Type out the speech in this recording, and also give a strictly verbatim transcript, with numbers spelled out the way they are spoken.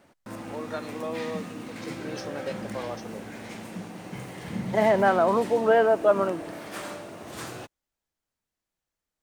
ওর গানগুলোও কিন্তু ঠিক নিয়ে শুনে দেখতে পারো আসলে। হ্যাঁ হ্যাঁ না না অনুপম রায়ের তো আমি অনেক